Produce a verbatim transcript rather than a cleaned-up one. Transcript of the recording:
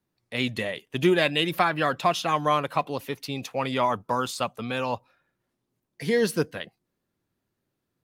a day. The dude had an eighty-five yard touchdown run, a couple of fifteen, twenty yard bursts up the middle. Here's the thing.